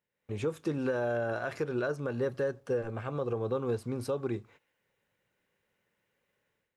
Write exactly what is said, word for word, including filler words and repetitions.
شفت ال- اخر الازمه اللي هي بتاعت محمد رمضان وياسمين صبري.